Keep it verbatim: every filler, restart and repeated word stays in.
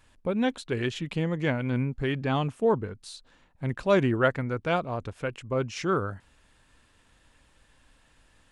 But next day she came again and paid down four bits, and Clytie reckoned that that ought to fetch Bud sure.